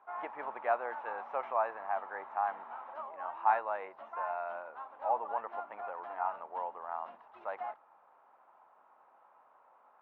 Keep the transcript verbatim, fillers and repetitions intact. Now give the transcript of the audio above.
get people together to socialize and have a great time, you know, highlight uh, all the wonderful things that were going on in the world around cycling.